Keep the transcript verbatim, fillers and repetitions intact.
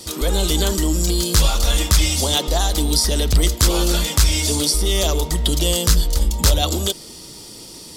Renalina know me. When I die, they will celebrate me. They will say I was good to them, but I won't.